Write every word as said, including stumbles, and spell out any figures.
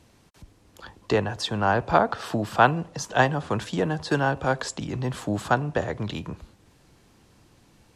Der Nationalpark Phu Phan ist einer von vier Nationalparks, die in den Phu Phan Bergen liegen.